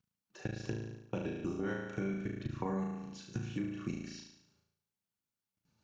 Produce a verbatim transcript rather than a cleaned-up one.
tested, but it will work perfectly for rockets with a few tweaks.